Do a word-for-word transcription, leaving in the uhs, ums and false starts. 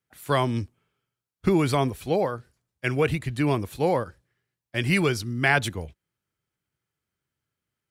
from who was on the floor and what he could do on the floor, and he was magical.